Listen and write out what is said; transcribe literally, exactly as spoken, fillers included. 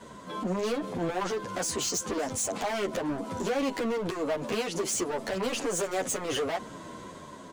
не может осуществляться. Поэтому я рекомендую вам прежде всего, конечно, заняться межеванием.